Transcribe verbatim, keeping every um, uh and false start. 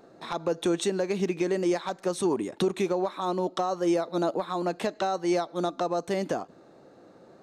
xabad joojin laga hirgelinaya xadka Suuriya Turkiga waxaanu qaadaya waxaana ka qaadaya cunaqabataynta